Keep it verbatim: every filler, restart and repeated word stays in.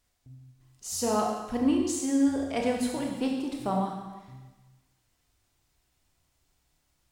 Så på den ene side er det utroligt vigtigt for mig,